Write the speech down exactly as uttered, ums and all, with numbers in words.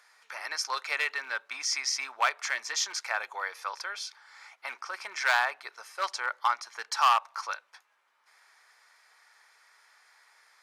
Pen is located in the B C C Wipe Transitions category of filters, and click and drag the filter onto the top clip.